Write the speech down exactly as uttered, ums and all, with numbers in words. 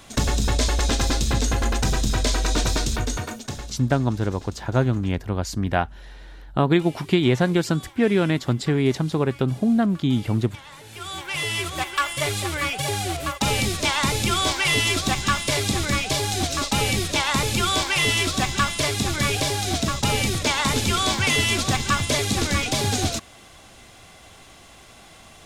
진단검사를 받고 자가격리에 들어갔습니다. 어, 그리고 국회 예산결산특별위원회 전체회의에 참석을 했던 홍남기 경제부